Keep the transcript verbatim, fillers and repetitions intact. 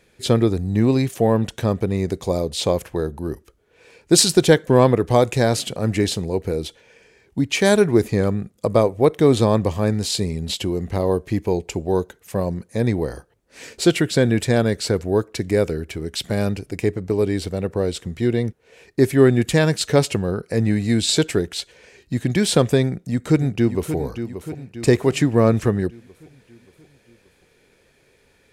It's under the newly formed company, the Cloud Software Group. This is the Tech Barometer podcast. I'm Jason Lopez. We chatted with him about what goes on behind the scenes to empower people to work from anywhere. Citrix and Nutanix have worked together to expand the capabilities of enterprise computing. If you're a Nutanix customer and you use Citrix, you can do something you couldn't do you before. Couldn't do before. Take what you run from your